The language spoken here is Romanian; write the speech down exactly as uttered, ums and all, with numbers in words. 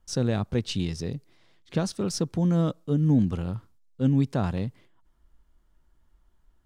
să le aprecieze și astfel să pună în umbră, în uitare,